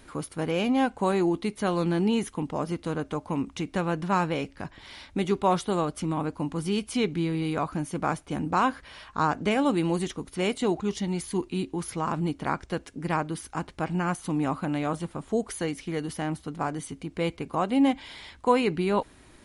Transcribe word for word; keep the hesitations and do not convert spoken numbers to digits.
ostvarenja koje je uticalo na niz kompozitora tokom čitava dva veka. Među poštovaocima ove kompozicije bio je Johann Sebastian Bach, a delovi muzičkog cveća uključeni su i u slavni traktat Gradus ad Parnassum Johana Jozefa Fuchsa iz hiljadu sedamsto dvadeset pete. godine, koji je bio